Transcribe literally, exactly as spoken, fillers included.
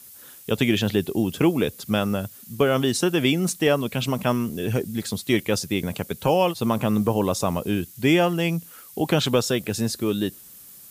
Jag tycker det känns lite otroligt, men börjar de visa lite vinst igen, då kanske man kan liksom styrka sitt egna kapital så man kan behålla samma utdelning och kanske börja sänka sin skuld lite.